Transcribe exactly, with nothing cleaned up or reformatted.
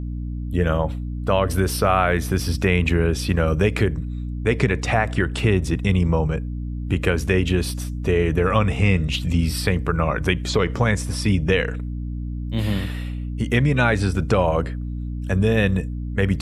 you know, dogs this size, this is dangerous. You know, they could they could attack your kids at any moment because they just they they're unhinged. These Saint Bernards. They, so he plants the seed there. Mm-hmm. He immunizes the dog, and then maybe